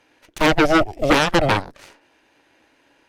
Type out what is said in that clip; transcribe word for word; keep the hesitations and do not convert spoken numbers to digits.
teilweise jahrelang.